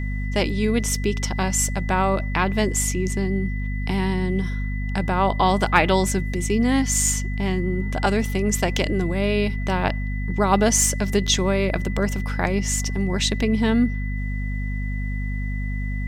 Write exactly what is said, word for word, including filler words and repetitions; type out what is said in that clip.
that you would speak to us about Advent season and about all the idols of busyness and the other things that get in the way that rob us of the joy of the birth of Christ and worshiping Him.